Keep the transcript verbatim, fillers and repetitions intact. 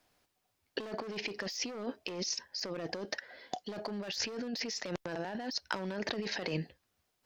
La codificació és, sobretot, la conversió d'un sistema de dades a un altre diferent.